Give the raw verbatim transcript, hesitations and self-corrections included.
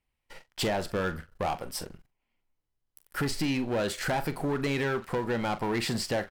Jasberg Robinson. Christie was traffic coordinator, program operations